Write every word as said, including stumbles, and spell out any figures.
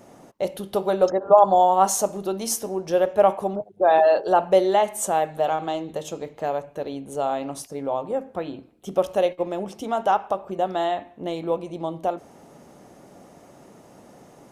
e tutto quello che l'uomo ha saputo distruggere, però comunque la bellezza è veramente ciò che caratterizza i nostri luoghi. E poi ti porterei come ultima tappa qui da me nei luoghi di Montalbano.